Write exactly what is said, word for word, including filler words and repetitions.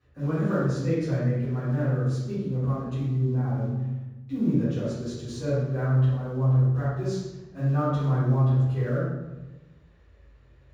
and whatever mistakes I make in my manner of speaking upon it to you, madam, do me the justice to set it down to my want of practice, and not to my want of care.